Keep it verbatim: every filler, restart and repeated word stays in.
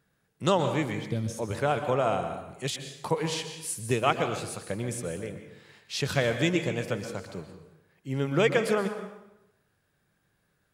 נועם אביבי, או בכלל, כל ה... יש, יש סדרה כזו של שחקנים ישראלים, שחייבים להיכנס למשחק טוב. אם הם לא ייכנסו למשחק...